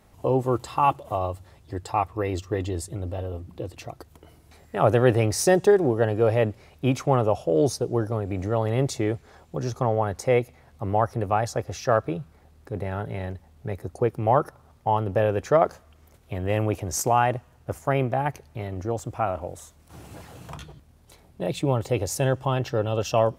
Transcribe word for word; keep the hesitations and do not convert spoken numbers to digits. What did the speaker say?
over top of your top raised ridges in the bed of the, of the truck. Now with everything centered, we're going to go ahead, each one of the holes that we're going to be drilling into, we're just going to want to take a marking device like a Sharpie, go down and make a quick mark on the bed of the truck, and then we can slide the frame back and drill some pilot holes. Next, you want to take a center punch or another sharp,